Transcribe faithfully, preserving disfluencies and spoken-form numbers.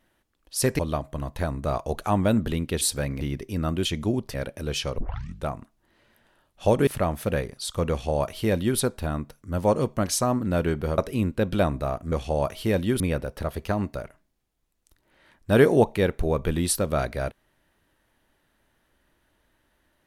Se till lamporna tända och använd blinkers svängtid innan du kör god till eller kör den. Har du framför dig ska du ha helljuset tänt, men var uppmärksam när du behöver att inte blända med att ha helljus med trafikanter. När du åker på belysta vägar